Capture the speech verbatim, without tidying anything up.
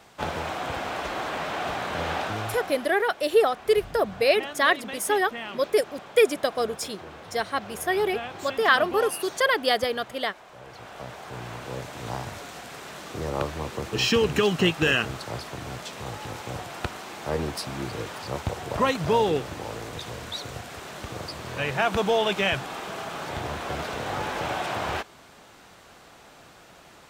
ତଥ୍ୟ କେନ୍ଦ୍ରର ଏହି ଅତିରିକ୍ତ ବେଡ୍ ଚାର୍ଜ ବିଷୟ ମୋତେ ଉତ୍ତେଜିତ କରୁଛି, ଯାହା ବିଷୟରେ ମୋତେ ଆରମ୍ଭରୁ ସୂଚନା ଦିଆଯାଇ ନଥିଲା। A short goal kick there. Great ball. They have the ball again.